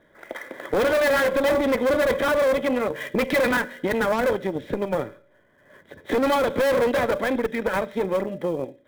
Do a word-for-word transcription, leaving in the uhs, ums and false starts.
விடுதலை காலத்துல இருந்து இன்னைக்கு விடுதலைக்காக வரைக்கும் நிக்கிறேன்னா என்ன வாழ வச்சது சினிமா. சினிமாவோட பேர் வந்து அதை பயன்படுத்தி அரசியல் வரும் போகும்.